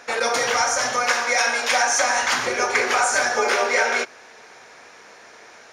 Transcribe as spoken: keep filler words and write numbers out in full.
¿Qué es lo que pasa en Colombia, mi casa? ¿Qué es lo que pasa en Colombia, mi